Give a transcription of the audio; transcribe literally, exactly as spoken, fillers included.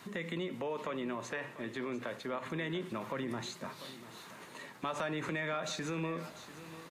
敵にボートに乗せ、自分たちは船に残りました。まさに船が沈む